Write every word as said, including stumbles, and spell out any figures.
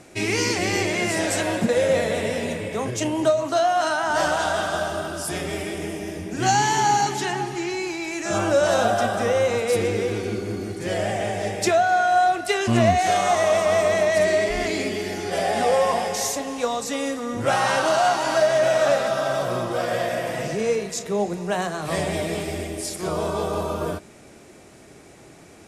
Is in pain. Don't you know love's in love's in need of love today. Don't today. Yours and yours in right away. Hey, it's going round.